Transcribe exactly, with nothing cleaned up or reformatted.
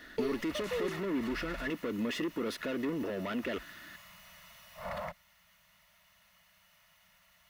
मूर्तीचं पद्मविभूषण आणि पद्मश्री पुरस्कार देऊन बहुमान केला.